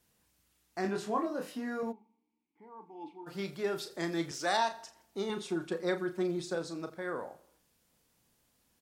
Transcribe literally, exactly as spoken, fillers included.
And it's one of the few parables where he gives an exact answer to everything he says in the parable.